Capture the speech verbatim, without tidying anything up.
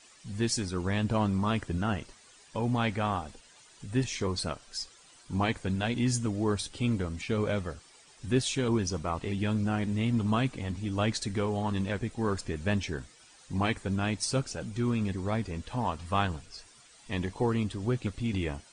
This is a rant on Mike the Knight. Oh my god. This show sucks. Mike the Knight is the worst Kingdom show ever. This show is about a young knight named Mike and he likes to go on an epic worst adventure. Mike the Knight sucks at doing it right and taught violence. And according to Wikipedia,